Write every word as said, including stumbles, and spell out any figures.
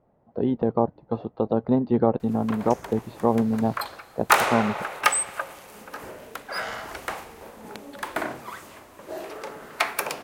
I D-kaarti kasutada kliendikaardina ning apteegis ravimine kättesaamiseks.